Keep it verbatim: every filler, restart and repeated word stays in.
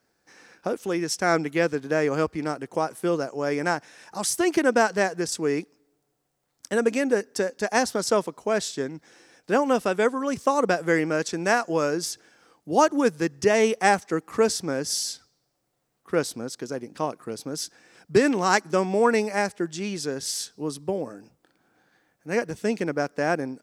Hopefully this time together today will help you not to quite feel that way. And I, I was thinking about that this week, and I began to, to, to ask myself a question that I don't know if I've ever really thought about very much, and that was, what would the day after Christmas, Christmas, because they didn't call it Christmas, been like the morning after Jesus was born? And I got to thinking about that, and